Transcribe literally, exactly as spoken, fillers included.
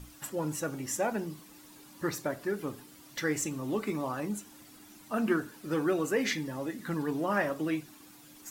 one seventy-seven perspective of tracing the looking lines, under the realization now that you can reliably